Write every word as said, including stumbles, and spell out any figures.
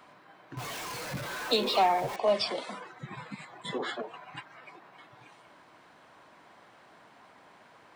一天儿过去了。就是。